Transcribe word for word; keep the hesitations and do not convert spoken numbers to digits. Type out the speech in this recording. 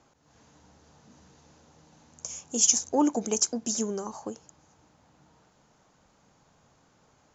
я сейчас ольгу блядь убью нахуй